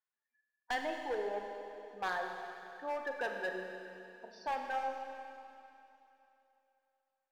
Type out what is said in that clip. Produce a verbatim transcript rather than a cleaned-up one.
Yn ei gwedd, mae Dod o Gymru, personol,